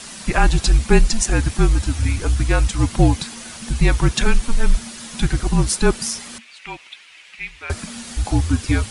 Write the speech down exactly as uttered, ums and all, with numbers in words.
The adjutant bent his head affirmatively and began to report that the Emperor turned from him, took a couple of steps, stopped, came back, and called Lithia.